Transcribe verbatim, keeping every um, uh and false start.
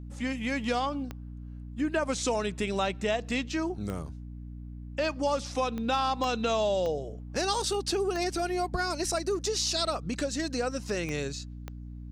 You're, you're young. You never saw anything like that, did you? No. It was phenomenal. And also, too, with Antonio Brown, it's like, dude, just shut up. Because here's the other thing is,